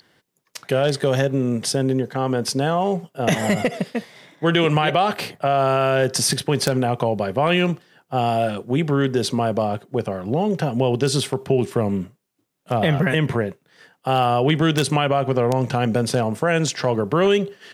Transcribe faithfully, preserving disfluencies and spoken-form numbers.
Guys, go ahead and send in your comments now. Uh, we're doing Maibock. Uh, it's a six point seven alcohol by volume. Uh, we brewed this Maibock with our long time. Well, this is for pulled from uh, Imprint. Imprint. Uh, we brewed this Maibock with our longtime Ben Salem friends, Tralger Brewing.